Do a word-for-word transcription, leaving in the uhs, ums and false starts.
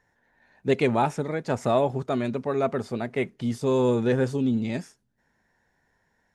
de que va a ser rechazado justamente por la persona que quiso desde su niñez.